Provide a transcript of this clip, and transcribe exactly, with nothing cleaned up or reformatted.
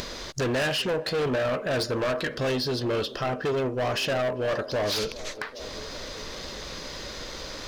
The National came out as the marketplace's most popular washout water closet.